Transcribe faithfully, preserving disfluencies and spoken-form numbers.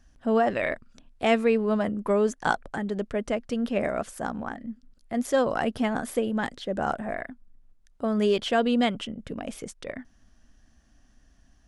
However, every woman grows up under the protecting care of someone, and so I cannot say much about her. Only it shall be mentioned to my sister.